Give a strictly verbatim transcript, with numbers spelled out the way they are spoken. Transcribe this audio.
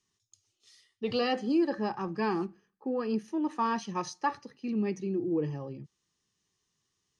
De glêdhierrige Afghaan koe yn folle faasje hast tachtich kilometer yn de oere helje.